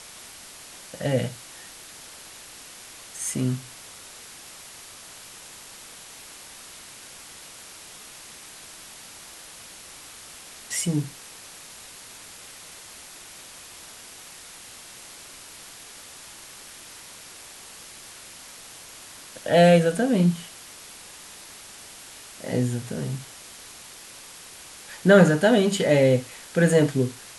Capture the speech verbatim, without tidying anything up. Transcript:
É, sim. Sim. É, exatamente. É, exatamente. Não, exatamente. É, por exemplo.